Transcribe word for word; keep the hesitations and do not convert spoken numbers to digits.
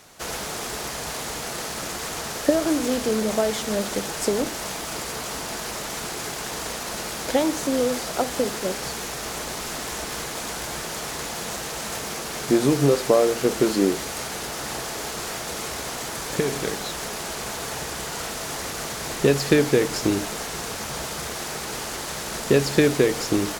Hören Sie den Geräuschen richtig zu. Grenzenlos auf Hilfe. Wir suchen das Magische für Sie. Fehlflex. Jetzt fehlflexen. Jetzt fehlflexen.